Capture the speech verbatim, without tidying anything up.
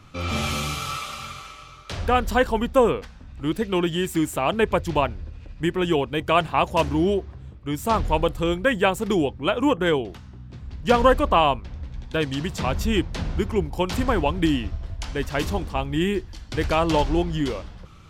การใช้คอมพิวเตอร์หรือเทคโนโลยีสื่อสารในปัจจุบันมีประโยชน์ในการหาความรู้หรือสร้างความบันเทิงได้อย่างสะดวกและรวดเร็วอย่างไรก็ตามได้มีมิจฉาชีพหรือกลุ่มคนที่ไม่หวังดีได้ใช้ช่องทางนี้ในการหลอกลวงเหยื่อ